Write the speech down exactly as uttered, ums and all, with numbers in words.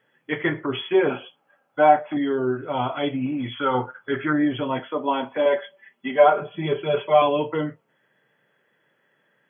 it can persist back to your uh, I D E. So if you're using like Sublime Text, you got the C S S file open,